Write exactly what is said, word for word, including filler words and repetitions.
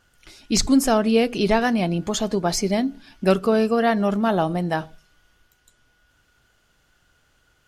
Hizkuntza horiek iraganean inposatu baziren, gaurko egoera normala omen da.